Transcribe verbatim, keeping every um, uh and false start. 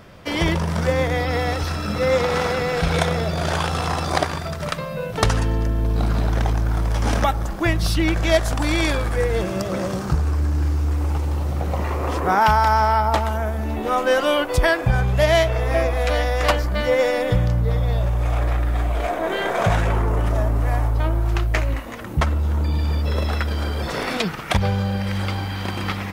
She gets weary, try a little tenderness, yeah, yeah.